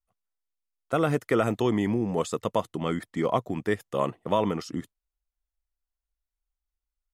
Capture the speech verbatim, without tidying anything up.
Tällä hetkellä hän toimii muun muassa tapahtumayhtiö Akun tehtaan ja valmennusyhtiö